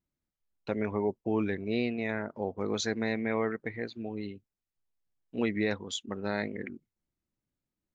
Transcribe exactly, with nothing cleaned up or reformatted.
También juego pool en línea o juegos M M O R P Gs muy, muy viejos, ¿verdad? En el,